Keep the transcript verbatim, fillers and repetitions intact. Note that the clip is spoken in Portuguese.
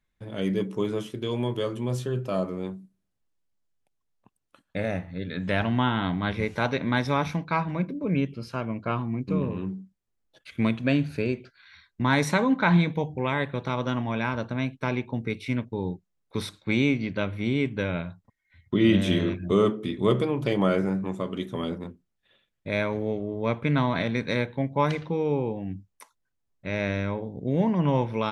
Aí depois acho que deu uma bela de uma acertada, né? É, eles deram uma, uma ajeitada, mas eu acho um carro muito bonito, sabe? Um carro muito, Uhum. acho que muito bem feito. Mas sabe um carrinho popular que eu tava dando uma olhada também, que tá ali competindo com, com os Kwid da vida? Quid, Up. O Up não tem mais, né? Não fabrica mais, né? É, o, o Up não, ele é, concorre com é, o, o Uno novo lá.